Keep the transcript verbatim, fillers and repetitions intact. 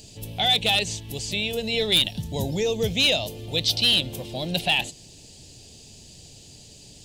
Alright guys, we'll see you in the arena, where we'll reveal which team performed the fastest.